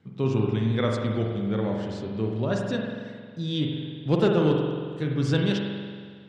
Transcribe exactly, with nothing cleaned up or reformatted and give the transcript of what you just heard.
Тоже вот ленинградский гопник, дорвавшийся до власти. И вот это вот как бы замешка